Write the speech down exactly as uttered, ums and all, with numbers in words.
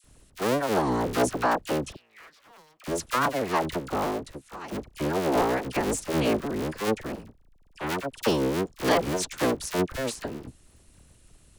Being alive was about eighteen years old, his father had to go to fight in a war against a neighboring country. And the king led his troops in person.